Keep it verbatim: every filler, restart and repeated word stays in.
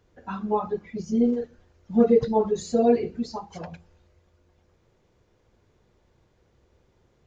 armoire de cuisine, revêtement de sol et plus encore.